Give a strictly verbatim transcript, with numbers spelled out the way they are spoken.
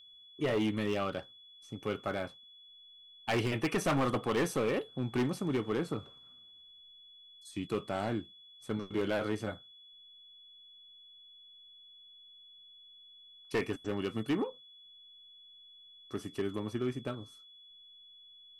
Y ahí media hora, sin poder parar. Hay gente que se ha muerto por eso, ¿eh? Un primo se murió por eso. Sí, total. Se murió de la risa. ¿Qué? ¿Que se murió mi primo? Pues si quieres vamos y lo visitamos.